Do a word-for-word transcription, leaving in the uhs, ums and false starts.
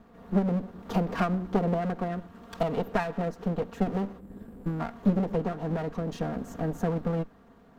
women can come get a mammogram, and if diagnosed can get treatment, uh, even if they don't have medical insurance. And so we believe